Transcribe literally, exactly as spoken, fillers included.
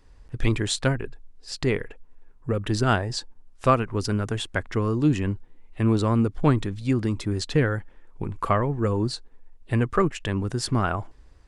The painter started, stared, rubbed his eyes, thought it was another spectral illusion, and was on the point of yielding to his terror when Carl rose and approached him with a smile.